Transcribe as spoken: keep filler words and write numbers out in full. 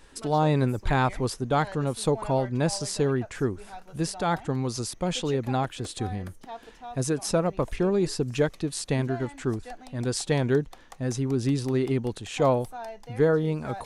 Lion in the path was the doctrine of so-called necessary truth. This doctrine was especially obnoxious to him, as it set up a purely subjective standard of truth, and a standard, as he was easily able to show, varying according